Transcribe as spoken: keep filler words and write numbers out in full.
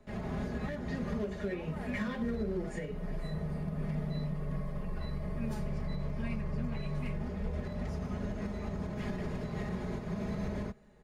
Hampton Court Green, Cardinal Wolsey.